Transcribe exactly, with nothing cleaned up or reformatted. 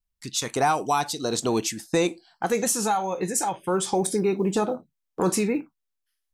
could check it out, watch it, let us know what you think. I think this is our, is this our first hosting gig with each other on T V?